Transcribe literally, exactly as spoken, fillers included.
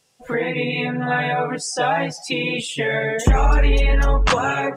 Pretty in my oversized t-shirt, shawty in all black,